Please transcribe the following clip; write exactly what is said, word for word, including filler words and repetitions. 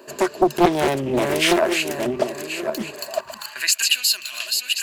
Tak úplně nevyšaší, nevyšaší. Vystrčil jsem hlavu,